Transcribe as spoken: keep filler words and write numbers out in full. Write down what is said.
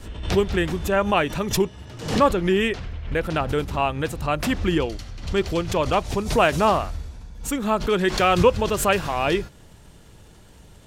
ควรเปลี่ยนกุญแจใหม่ทั้งชุดนอกจากนี้ในขณะเดินทางในสถานที่เปลี่ยวไม่ควรจอดรับคนแปลกหน้าซึ่งหากเกิดเหตุการณ์รถมอเตอร์ไซค์หาย